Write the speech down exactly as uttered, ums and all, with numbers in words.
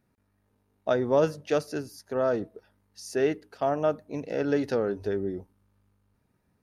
"I was just a scribe," said Carnot in a later interview.